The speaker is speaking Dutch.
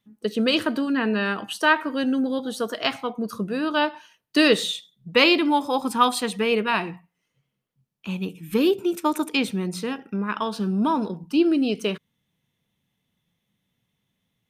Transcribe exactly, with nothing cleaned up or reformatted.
dat je mee gaat doen aan de obstakelrun, noem maar op. Dus dat er echt wat moet gebeuren. Dus, ben je er morgenochtend half zes, ben je erbij? En ik weet niet wat dat is, mensen. Maar als een man op die manier tegen